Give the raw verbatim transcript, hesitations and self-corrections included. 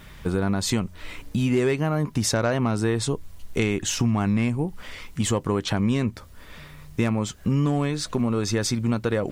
de la nación, y debe garantizar además de eso eh, su manejo y su aprovechamiento. Digamos, no es, como lo decía Silvia, una tarea